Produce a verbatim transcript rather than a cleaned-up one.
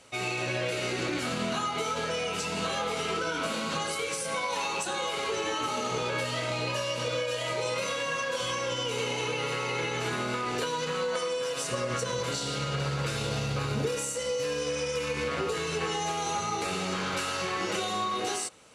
We see